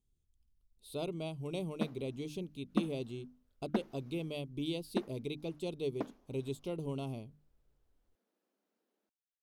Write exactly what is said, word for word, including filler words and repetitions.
Sir ਮੈਂ ਹੁਣੇ-ਹੁਣੇ graduation ਕੀਤੀ ਹੈ ਜੀ ਅਤੇ ਅੱਗੇ ਮੈਂ ਬੀ ਐੱਸ ਸੀ ਐਗਰੀਕਲਚਰ ਦੇ ਵਿੱਚ ਰਜਿਸਟਰਡ ਹੋਣਾ ਹੈ।